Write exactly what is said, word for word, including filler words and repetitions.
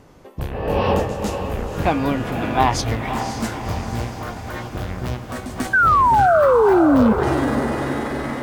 Come learn from the master.